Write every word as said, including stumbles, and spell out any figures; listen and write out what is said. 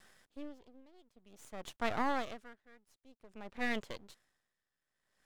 He was admitted to be such by all I ever heard speak of my parentage.